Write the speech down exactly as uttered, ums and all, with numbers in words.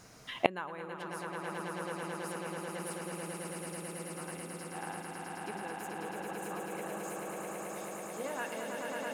in that way, which is uh, even though it's